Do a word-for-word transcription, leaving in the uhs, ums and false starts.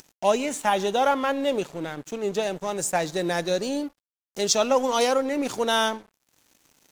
آیه سجده دارم من نمیخونم چون اینجا امکان سجده نداریم. انشالله اون آیه رو نمیخونم